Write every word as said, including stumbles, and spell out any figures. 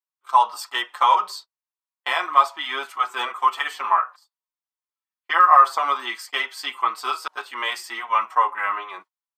called escape codes and must be used within quotation marks. Here are some of the escape sequences that you may see when programming in